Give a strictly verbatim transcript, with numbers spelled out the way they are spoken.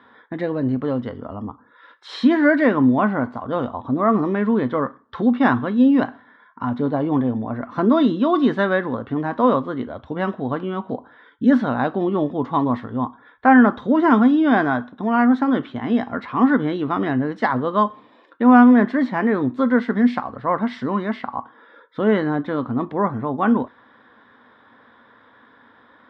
那这个问题不就解决了吗？其实这个模式早就有，很多人可能没注意，就是图片和音乐啊就在用这个模式。很多以 U G C 为主的平台都有自己的图片库和音乐库，以此来供用户创作使用。但是呢，图片和音乐呢，总的来说相对便宜，而长视频一方面这个价格高，另外一方面之前这种自制视频少的时候，它使用也少，所以呢，这个可能不是很受关注。